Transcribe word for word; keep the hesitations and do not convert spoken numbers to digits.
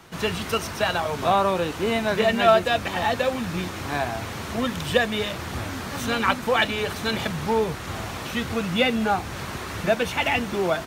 انت جيت تسقسي على عمر ضروري ديما لانه هذا بحال هذا ولدي ولد الجميع خصنا نعطفوا عليه خصنا نحبوه باش يكون ديالنا دابا شحال عنده